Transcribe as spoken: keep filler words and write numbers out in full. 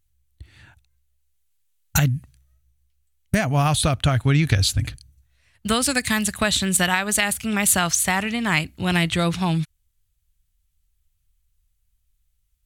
I, yeah, well, I'll stop talking. What do you guys think? Those are the kinds of questions that I was asking myself Saturday night when I drove home.